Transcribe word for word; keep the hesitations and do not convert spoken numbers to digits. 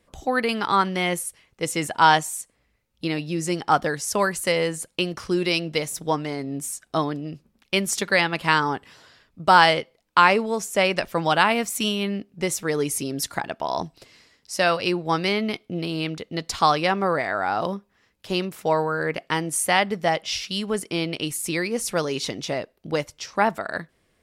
reporting on this. This is us, you know, using other sources, including this woman's own Instagram account. But I will say that from what I have seen, this really seems credible. So a woman named Natalia Marrero came forward and said that she was in a serious relationship with Trevor.